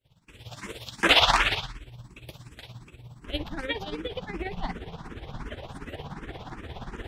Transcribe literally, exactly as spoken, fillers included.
In person. What do you think of her haircut?